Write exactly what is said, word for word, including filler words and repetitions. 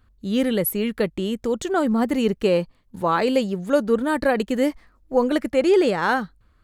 ஈறுல சீழ்கட்டி தொற்றுநோய் மாதிரி இருக்கே... வாய்ல இவ்ளோ துர்நாற்றம் அடிக்குது, உங்களுக்கு தெரியலையா?